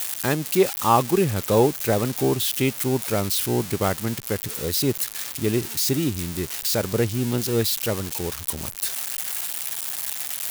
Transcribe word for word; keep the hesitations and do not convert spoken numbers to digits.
امہِ کہِ آگُرِ ہٮ۪کَو Travancore state road transport department پٮ۪ٹھ ٲسِتھ ییٚلہِ سری ہٕنٛدِ سربرٲہی منٛز ٲس ٹراوانکور حکوٗمت۔